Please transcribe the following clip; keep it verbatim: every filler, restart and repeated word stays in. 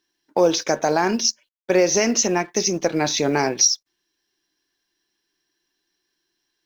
o els catalans presents en actes internacionals.